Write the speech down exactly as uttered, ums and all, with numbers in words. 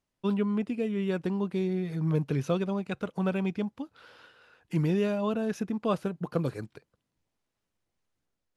Dungeon mítica, yo ya tengo que mentalizado que tengo que gastar una hora de mi tiempo y media hora de ese tiempo va a ser buscando gente.